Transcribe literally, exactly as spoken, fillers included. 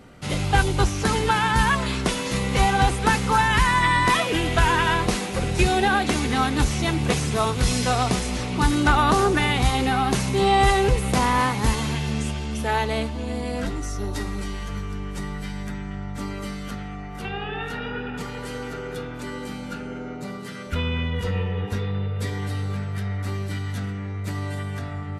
De tanto sumar, pierdes la cuenta, porque uno y uno no siempre son dos. Cuando menos piensas, sale el sol.